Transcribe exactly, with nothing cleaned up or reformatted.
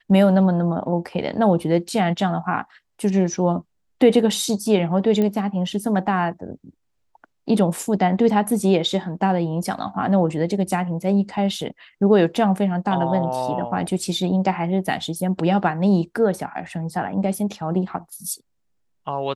没有那么那么 OK 的。那我觉得既然这样的话，就是说对这个世界，然后对这个家庭是这么大的一种负担，对他自己也是很大的影响的话，那我觉得这个家庭在一开始如果有这样非常大的问题的话、哦、就其实应该还是暂时先不要把那一个小孩生下来，应该先调理好自己。啊、哦，我